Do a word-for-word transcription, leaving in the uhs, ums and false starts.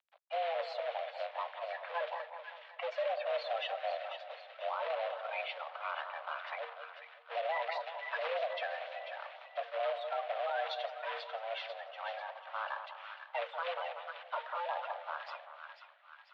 Any service that may have content consider three social behaviors. One, an informational product or website. The next, a creative journey in job. The first, open words to transformational enjoyment of the product. And finally, a product unboxing.